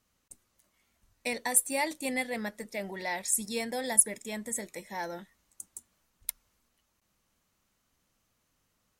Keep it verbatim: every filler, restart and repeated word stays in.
El hastial tiene remate triangular, siguiendo las vertientes del tejado.